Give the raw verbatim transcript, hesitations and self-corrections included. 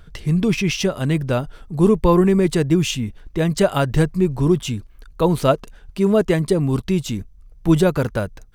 हिंदू शिष्य अनेकदा गुरुपौर्णिमेच्या दिवशी त्यांच्या आध्यात्मिक गुरूची कंसात किंवा त्यांच्या मूर्तीची पूजा करतात.